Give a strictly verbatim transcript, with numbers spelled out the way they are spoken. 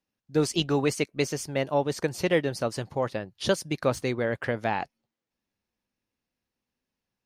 Those egoistic businessmen always considered themselves important just because they wear a cravat.